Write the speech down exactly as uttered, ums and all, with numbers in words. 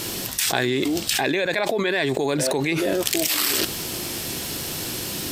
Aí, ali daquela comer, né? Um coco ali, esse coquinho.